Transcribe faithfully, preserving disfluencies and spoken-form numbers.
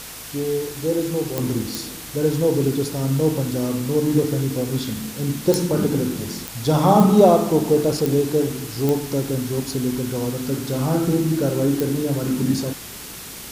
there is no boundaries. There is no Balochistan, no Punjab, no need of any permission in this particular case. जहाँ भी आपको कोटा से लेकर जोब तक, जोब से लेकर गवादर तक, जहाँ कहीं भी कार्रवाई करनी है हमारी पुलिस